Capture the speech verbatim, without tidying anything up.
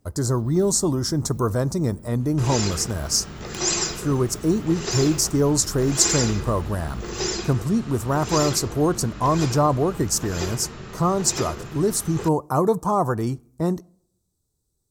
is a real solution to preventing and ending homelessness. Through its eight-week paid skills trades training program, complete with wraparound supports and on-the-job work experience, Construct lifts people out of poverty and